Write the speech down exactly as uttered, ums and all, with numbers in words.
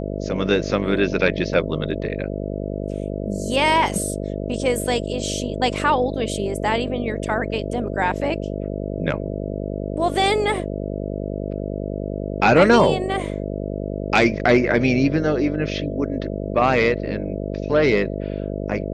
Some of the some of it is that I just have limited data. Yes, because like, is she like, how old was she? Is that even your target demographic? No. Well then, I don't I know. Mean... I, I I mean, even though even if she wouldn't buy it and play it, I